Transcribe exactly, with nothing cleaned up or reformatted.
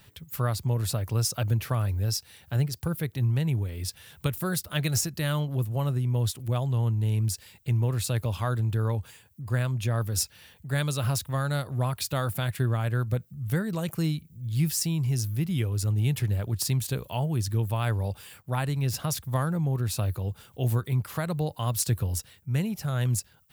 For us motorcyclists, I've been trying this. I think it's perfect in many ways. But first, I'm going to sit down with one of the most well-known names in motorcycle hard enduro, Graham Jarvis. Graham is a Husqvarna rock star factory rider, but very likely you've seen his videos on the internet, which seems to always go viral, riding his Husqvarna motorcycle over incredible obstacles, many times